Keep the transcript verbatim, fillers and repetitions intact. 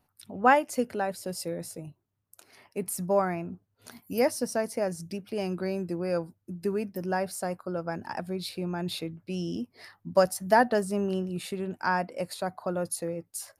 Why take life so seriously? It's boring. Yes, society has deeply ingrained the way of the way the life cycle of an average human should be, but that doesn't mean you shouldn't add extra color to it.